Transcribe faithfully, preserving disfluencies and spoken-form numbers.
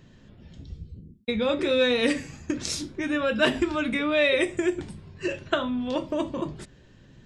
Goku, güey. Que te mataste porque, güey. Amor.